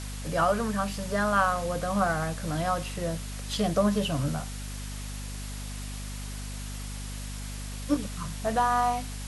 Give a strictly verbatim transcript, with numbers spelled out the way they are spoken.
聊了这么长时间了，我等会儿可能要去吃点东西什么的。嗯，好，拜拜。